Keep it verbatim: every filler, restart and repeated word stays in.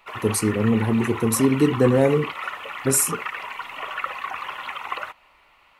التمثيل انا بحب في التمثيل جدا يعني. بس